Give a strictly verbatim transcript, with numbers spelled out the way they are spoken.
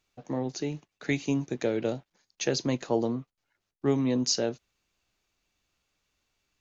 Admiralty, Creaking Pagoda, Chesme Column, Rumyantsev.